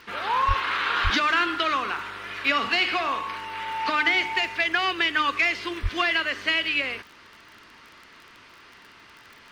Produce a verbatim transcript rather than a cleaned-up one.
Llorando Lola. Y os dejo con este fenómeno que es un fuera de serie.